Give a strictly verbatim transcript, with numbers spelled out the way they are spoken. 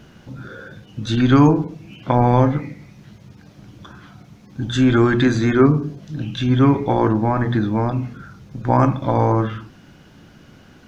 zero or zero, it is zero, zero or one, it is one, one or